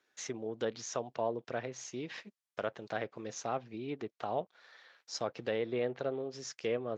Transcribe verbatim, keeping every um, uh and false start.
se muda de São Paulo para Recife, para tentar recomeçar a vida e tal. Só que daí ele entra nos esquemas